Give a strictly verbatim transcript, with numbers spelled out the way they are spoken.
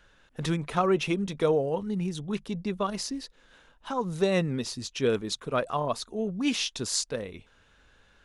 and to encourage him to go on in his wicked devices? How then, Missus Jervis, could I ask or wish to stay?